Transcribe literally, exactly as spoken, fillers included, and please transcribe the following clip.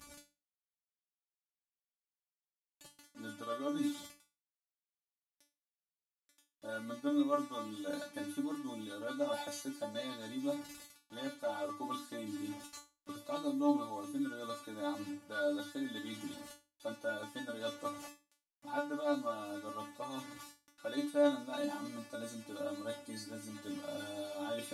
للدرجة دي. آه، من ضمن برضه ال... كان في برضه الرياضة حسيتها إن هي غريبة، اللي هي بتاع ركوب الخيل دي. كنت قاعد أقول لهم هو فين الرياضة في كده يا عم؟ ده ده الخيل اللي بيجري، فأنت فين رياضتك؟ لحد بقى ما جربتها فلقيت فعلا لأ يا عم، أنت لازم تبقى مركز، لازم تبقى عارف